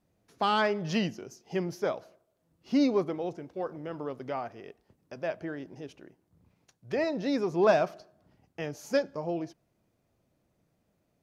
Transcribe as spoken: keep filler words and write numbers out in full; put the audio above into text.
find Jesus himself. He was the most important member of the Godhead at that period in history. Then Jesus left and sent the Holy Spirit.